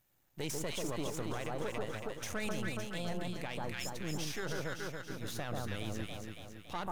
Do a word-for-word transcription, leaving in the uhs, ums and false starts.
They set you up with the right equipment, training, and guidance to ensure that you sound amazing.